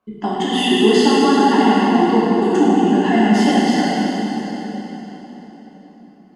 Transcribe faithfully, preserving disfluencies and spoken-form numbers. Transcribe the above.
导致许多相关的太阳活动和著名的太阳现象。